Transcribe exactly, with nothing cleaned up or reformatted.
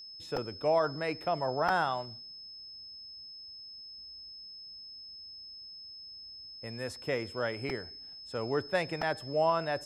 so the guard may come around. In this case right here. So we're thinking that's one, that's